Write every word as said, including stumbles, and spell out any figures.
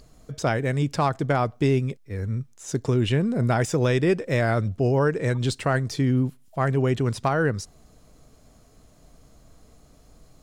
website, and he talked about being in seclusion and isolated and bored and just trying to find a way to inspire himself.